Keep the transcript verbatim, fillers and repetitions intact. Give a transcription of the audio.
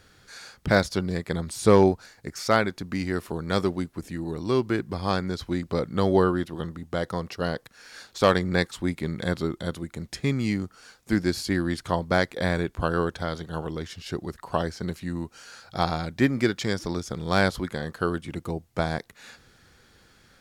Pastor Nick, and I'm so excited to be here for another week with you. We're a little bit behind this week, but no worries. We're going to be back on track starting next week, and as a, as we continue through this series called Back at It, Prioritizing Our Relationship with Christ. And if you uh, didn't get a chance to listen last week, I encourage you to go back.